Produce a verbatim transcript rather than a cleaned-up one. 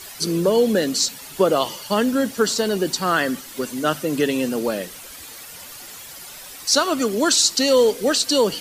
moments, but a hundred percent of the time with nothing getting in the way. Some of you, we're still, we're still